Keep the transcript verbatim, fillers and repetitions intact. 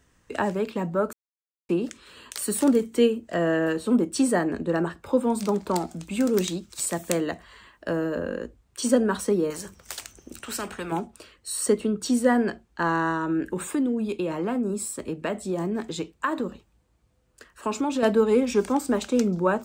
avec la box thé. Ce sont des thés, euh, ce sont des tisanes de la marque Provence d'Antan biologique qui s'appelle euh, tisane marseillaise, tout simplement. C'est une tisane à, au fenouil et à l'anis et badiane. J'ai adoré. Franchement, j'ai adoré. Je pense m'acheter une boîte